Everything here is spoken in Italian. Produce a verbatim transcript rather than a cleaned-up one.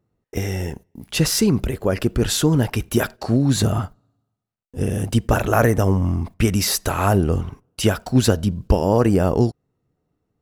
eh, c'è sempre qualche persona che ti accusa eh, di parlare da un piedistallo, ti accusa di boria o